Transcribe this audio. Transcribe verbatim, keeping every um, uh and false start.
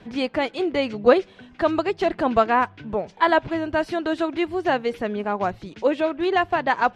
Bon, à la présentation d'aujourd'hui, vous avez Samira Wafi. Aujourd'hui, la Fada a